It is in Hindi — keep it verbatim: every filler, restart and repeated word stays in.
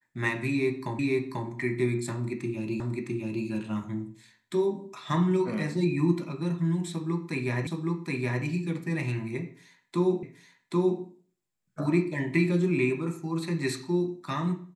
मैं भी एक कॉम एक कॉम्पिटिटिव एग्ज़ाम की तैयारी एग्ज़ाम की तैयारी कर रहा हूँ। तो हम लोग हुँ। एज़ अ यूथ अगर हम लोग सब लोग तैयारी सब लोग तैयारी ही करते रहेंगे, तो तो पूरी हाँ। कंट्री का जो लेबर फ़ोर्स है जिसको काम